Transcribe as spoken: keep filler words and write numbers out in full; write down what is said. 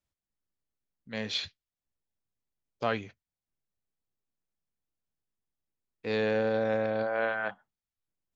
ماشي. طيب. آه